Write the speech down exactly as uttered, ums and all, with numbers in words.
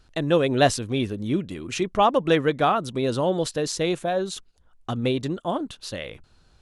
And knowing less of me than you do, she probably regards me as almost as safe as a maiden aunt, say.